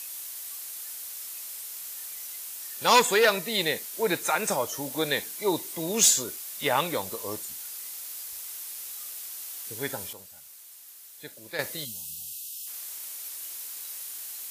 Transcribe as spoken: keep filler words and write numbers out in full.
然后隋炀帝呢，为了斩草除根呢，又毒死杨勇的儿子，就非常凶残。所以古代帝王